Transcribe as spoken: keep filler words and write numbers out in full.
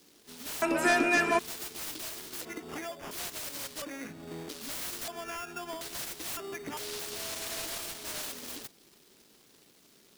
完全年も何度も